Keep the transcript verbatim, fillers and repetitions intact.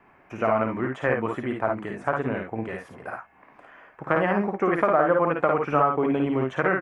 주장하는 물체의 모습이 담긴 사진을 공개했습니다. 북한이 한국 쪽에서 날려보냈다고 주장하고 있는 이 물체를